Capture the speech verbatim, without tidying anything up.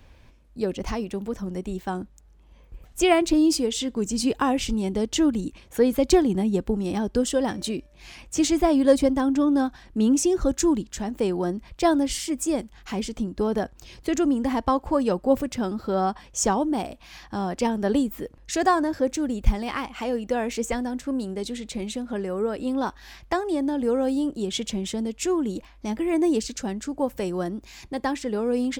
有着它与众不同的地方。既然陈寅雪是古巨基二十年的助理，所以在这里呢也不免要多说两句。其实在娱乐圈当中呢，明星和助理传绯闻这样的事件还是挺多的，最著名的还包括有郭富城和小美呃这样的例子。说到呢和助理谈恋爱，还有一对是相当出名的，就是陈升和刘若英了。当年呢刘若英也是陈升的助理，两个人呢也是传出过绯闻。那当时刘若英是